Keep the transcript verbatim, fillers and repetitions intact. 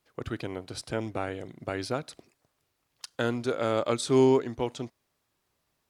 what we can understand by um, by that. And uh, also important